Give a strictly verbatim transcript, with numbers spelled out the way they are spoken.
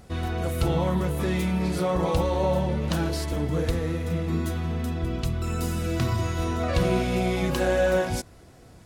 The former things are all passed away. He that